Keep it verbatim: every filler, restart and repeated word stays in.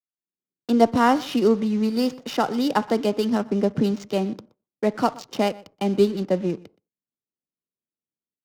In the past she would be released shortly after getting her fingerprints scanned, records checked and being interviewed.